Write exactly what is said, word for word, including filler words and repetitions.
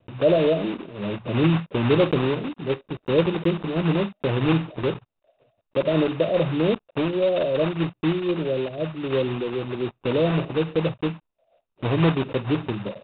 طلع يعني القانون كاملة يعني، بس الشباب اللي كنت معاهم هناك فاهمين في حاجات. طبعا البقر هناك هو رمز الخير والعدل والسلام وحاجات شبه كده، فهم بيقدسوا البقر.